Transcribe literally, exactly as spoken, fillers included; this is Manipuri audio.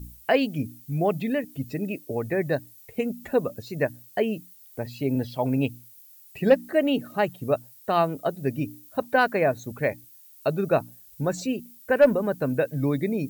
ꯑꯩꯒꯤ ꯃꯣꯗ꯭ꯌꯨꯂꯔ ꯀꯤꯆꯟꯒꯤ ꯑꯣꯔꯗꯔꯗ ꯊꯦꯡꯊꯕ ꯑꯁꯤꯗ ꯑꯩ ꯇꯁꯦꯡꯅ ꯁꯥꯎꯅꯤꯡꯉꯤ꯫ ꯊꯤꯜꯂꯛꯀꯅꯤ ꯍꯥꯏꯈꯤꯕ ꯇꯥꯡ ꯑꯗꯨꯗꯒꯤ ꯍꯞꯇꯥ ꯀꯌꯥ ꯁꯨꯈ꯭ꯔꯦ, ꯑꯗꯨꯒ ꯃꯁꯤ ꯀꯔꯝꯕ ꯃꯇꯝꯗ ꯂꯣꯏꯒꯅꯤ